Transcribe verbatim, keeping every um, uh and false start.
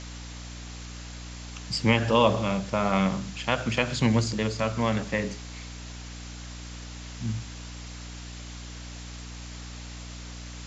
سمعت اه بتاع، مش عارف مش عارف اسم الممثل ايه، بس عارف ان هو انا فادي.